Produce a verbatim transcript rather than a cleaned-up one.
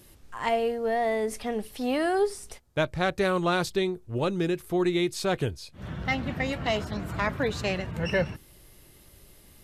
I was confused. That pat-down lasting one minute, forty-eight seconds. Thank you for your patience. I appreciate it. Okay.